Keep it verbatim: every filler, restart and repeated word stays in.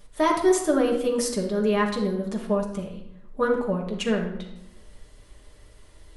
That was the way things stood on the afternoon of the fourth day, when court adjourned.